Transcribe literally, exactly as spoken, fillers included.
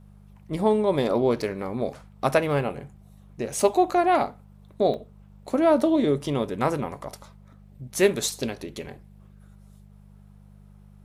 日本語名覚えてるのはもう当たり前なのよ。で、そこからもうこれはどういう機能でなぜなのかとか全部知ってないといけない。